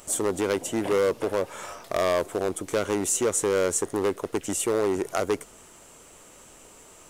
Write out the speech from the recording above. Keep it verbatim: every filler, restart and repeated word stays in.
Sur notre directive pour, pour en tout cas réussir cette nouvelle compétition et avec